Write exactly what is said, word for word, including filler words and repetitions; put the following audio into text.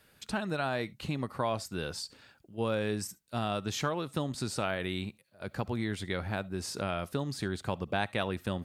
The time that I came across this was uh, the Charlotte Film Society a couple years ago had this uh, film series called the Back Alley Film